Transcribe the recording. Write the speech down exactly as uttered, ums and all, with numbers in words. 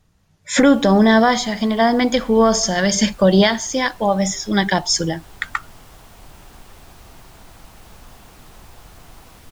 Fruto una baya generalmente jugosa, a veces coriácea o a veces una cápsula.